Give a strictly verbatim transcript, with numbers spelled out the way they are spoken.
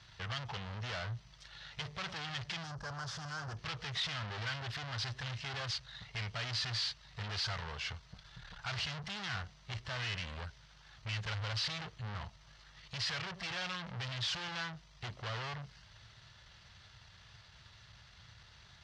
El Banco Mundial es parte de un esquema internacional de protección de grandes firmas extranjeras en países en desarrollo. Argentina está adherida, mientras Brasil no. Y se retiraron Venezuela, Ecuador